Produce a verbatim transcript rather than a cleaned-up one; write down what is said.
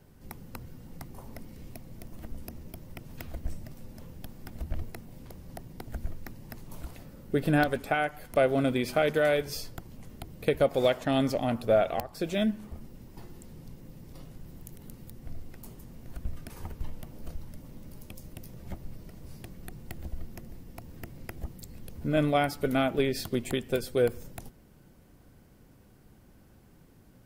We can have attack by one of these hydrides, kick up electrons onto that oxygen. And then last but not least, we treat this with